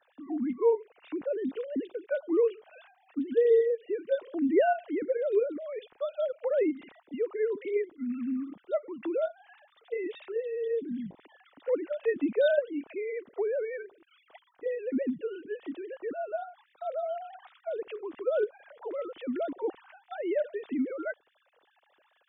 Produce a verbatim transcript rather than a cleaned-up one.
publicó su talento en espectáculos de cierta mundial y envergadura, no es pasar por ahí. Yo creo que mmm, la cultura es eh, polifacética y que puede haber elementos de situación a la, a la, al hecho cultural, como la noche en blanco. Hay arte sin violar.